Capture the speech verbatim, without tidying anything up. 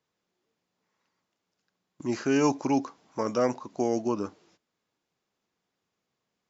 михаил круг мадам какого года